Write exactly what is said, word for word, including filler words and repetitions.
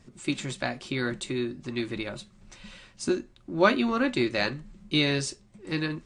features back here to the new videos. So what you want to do then is, and